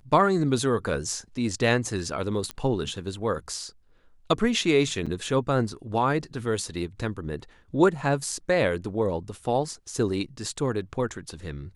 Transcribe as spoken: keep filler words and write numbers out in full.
Barring the mazurkas, these dances are the most Polish of his works. Appreciation of Chopin's wide diversity of temperament would have spared the world the false, silly, distorted portraits of him